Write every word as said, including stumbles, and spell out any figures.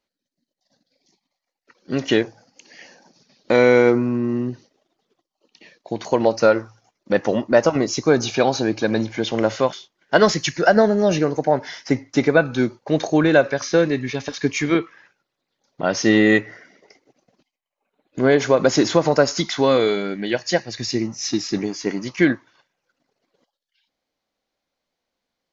Ok. Euh, contrôle mental. Mais pour, mais attends, mais c'est quoi la différence avec la manipulation de la force? Ah non, c'est que tu peux. Ah non, non, non, j'ai viens de comprendre. C'est que t'es capable de contrôler la personne et de lui faire faire ce que tu veux. Bah, c'est. Ouais, je vois. Bah, c'est soit fantastique, soit euh, meilleur tiers, parce que c'est ri- c'est c'est- c'est ridicule.